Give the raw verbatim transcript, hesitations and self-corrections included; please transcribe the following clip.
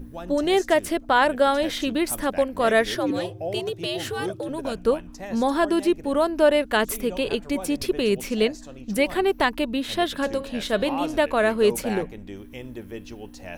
পুনের কাছে পারগাঁওয়ে শিবির স্থাপন করার সময় তিনি পেশওয়ার অনুগত মহাদজি পুরন্দরের কাছ থেকে একটি চিঠি পেয়েছিলেন, যেখানে তাঁকে বিশ্বাসঘাতক হিসাবে নিন্দা করা হয়েছিল।